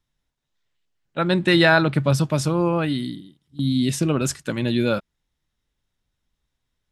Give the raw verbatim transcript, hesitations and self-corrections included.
Realmente ya lo que pasó, pasó y, y eso la verdad es que también ayuda